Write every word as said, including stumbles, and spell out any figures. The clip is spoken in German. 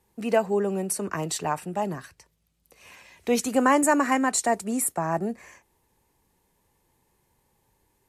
Wiederholungen zum Einschlafen bei Nacht. Durch die gemeinsame Heimatstadt Wiesbaden